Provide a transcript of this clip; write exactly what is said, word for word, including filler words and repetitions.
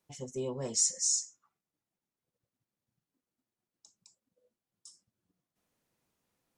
of the oasis.